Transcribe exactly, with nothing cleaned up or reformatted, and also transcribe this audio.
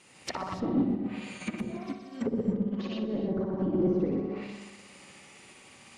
Changes in the coffee industry.